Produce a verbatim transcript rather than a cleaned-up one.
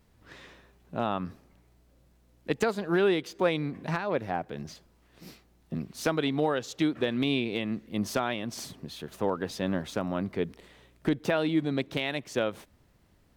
Um, it doesn't really explain how it happens. And somebody more astute than me in, in science, Mister Thorgeson or someone, could, could tell you the mechanics of